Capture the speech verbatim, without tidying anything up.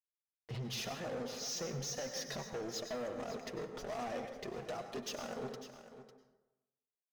In child, same-sex couples are allowed to apply to adopt a child.